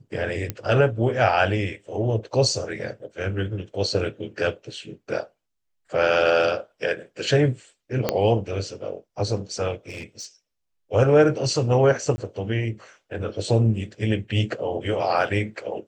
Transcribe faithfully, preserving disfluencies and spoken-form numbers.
يعني اتقلب وقع عليه فهو اتكسر، يعني فاهم، رجله اتكسرت واتجبس وبتاع. ف يعني انت شايف ايه الحوار ده مثلا، او حصل بسبب ايه مثلا؟ وهل وارد اصلا ان هو يحصل في الطبيعي ان الحصان يتقلب بيك او يقع عليك او